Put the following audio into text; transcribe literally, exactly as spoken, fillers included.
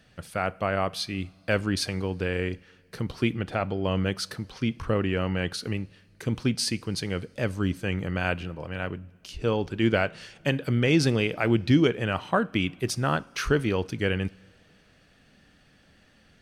a fat biopsy every single day, complete metabolomics, complete proteomics. I mean, complete sequencing of everything imaginable. I mean, I would kill to do that. And amazingly, I would do it in a heartbeat. It's not trivial to get an